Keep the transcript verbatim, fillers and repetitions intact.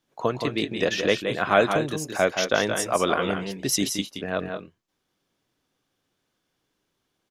konnte wegen der schlechten Erhaltung des Kalksteins aber lange nicht besichtigt werden.